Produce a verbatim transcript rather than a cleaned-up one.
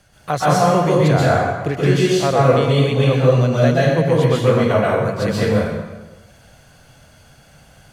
Assam प्रभिन्सआ British भारतनि मैखोम मोनदाइन प्रभिन्सफोरनि मादाव मोनसेमोन।